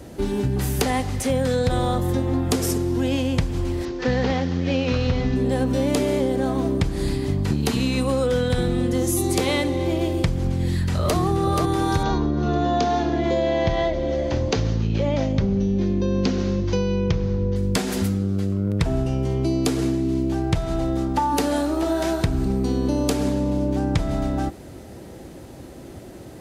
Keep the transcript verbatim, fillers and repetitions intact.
In fact, he'll often disagree, but at the end of it all, he will understand me. Oh, yeah, yeah.